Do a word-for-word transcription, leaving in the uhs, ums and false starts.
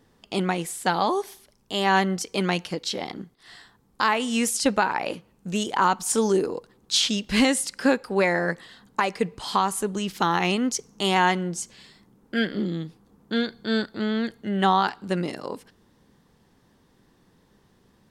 in myself and in my kitchen. I used to buy the absolute cheapest cookware I could possibly find, and mm-mm, mm-mm-mm, not the move.